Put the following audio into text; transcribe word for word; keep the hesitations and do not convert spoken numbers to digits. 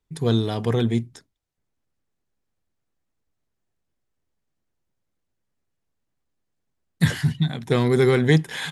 ولا بره البيت؟ بتبقى موجودة جوه البيت.